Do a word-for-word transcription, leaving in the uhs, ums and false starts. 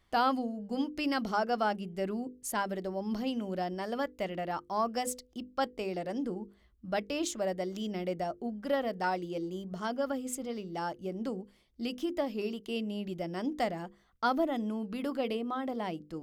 ತಾವು ಗುಂಪಿನ ಭಾಗವಾಗಿದ್ದರೂ ಸಾವಿರದ ಒಂಬೈನೂರ ನಲವತ್ತೆರಡರ ಆಗಸ್ಟ್ ಇಪ್ಪತ್ತೇಳರಂದು ಬಟೇಶ್ವರದಲ್ಲಿ ನಡೆದ ಉಗ್ರರ ದಾಳಿಯಲ್ಲಿ ಭಾಗವಹಿಸಿರಲಿಲ್ಲ ಎಂದು ಲಿಖಿತ ಹೇಳಿಕೆ ನೀಡಿದ ನಂತರ ಅವರನ್ನು ಬಿಡುಗಡೆ ಮಾಡಲಾಯಿತು.